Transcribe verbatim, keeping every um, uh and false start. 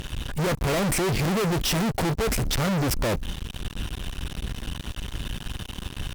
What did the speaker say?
या फळांचे हिरवे गुच्छही खूपच छान दिसतात.